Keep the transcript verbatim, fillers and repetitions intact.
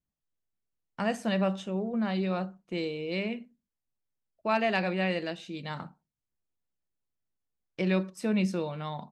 Adesso ne faccio una io a te. Qual è la capitale della Cina? E le opzioni sono